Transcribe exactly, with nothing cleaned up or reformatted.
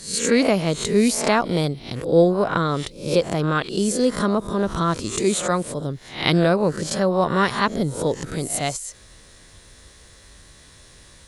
It's true they had two stout men, and all were armed, yet they might easily come upon a party too strong for them, and no one could tell what might happen, thought the princess.